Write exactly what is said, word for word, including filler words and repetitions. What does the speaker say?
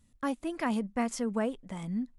I think I had better wait then.